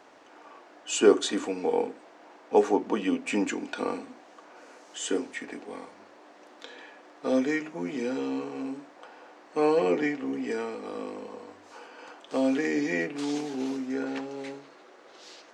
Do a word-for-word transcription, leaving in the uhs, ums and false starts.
削弱侍奉我，我會不要尊重他。上主的話。阿利路亞，阿利路亞，阿利路亞。